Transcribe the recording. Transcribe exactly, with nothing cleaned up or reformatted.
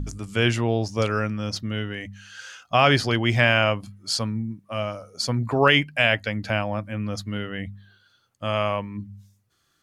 is the visuals that are in this movie. Obviously, we have some uh, some great acting talent in this movie. Um,